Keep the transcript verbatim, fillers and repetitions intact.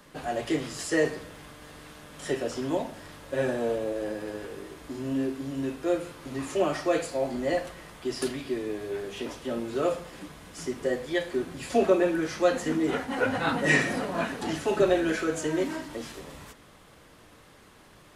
à laquelle il cède très facilement, euh, ils, ne, ils, ne peuvent, ils font un choix extraordinaire, qui est celui que Shakespeare nous offre, c'est-à-dire qu'ils font quand même le choix de s'aimer. Ils font quand même le choix de s'aimer.